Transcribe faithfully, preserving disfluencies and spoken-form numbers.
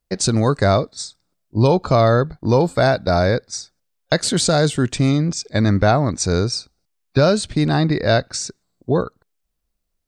diets and workouts, low carb, low fat diets, exercise routines and imbalances. Does P ninety X work?